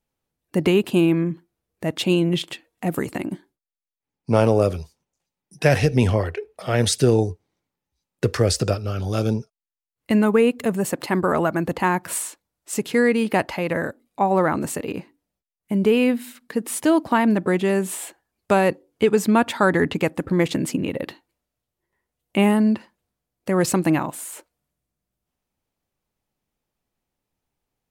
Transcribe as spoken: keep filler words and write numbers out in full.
The day came that changed everything. nine eleven. That hit me hard. I am still depressed about nine eleven. In the wake of the September eleventh attacks, security got tighter all around the city. And Dave could still climb the bridges, but it was much harder to get the permissions he needed. And there was something else.